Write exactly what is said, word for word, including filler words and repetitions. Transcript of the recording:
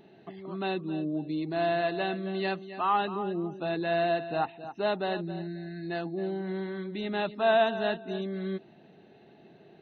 يحمدوا بما لم يفعلوا فلا تحسبنهم بمفازة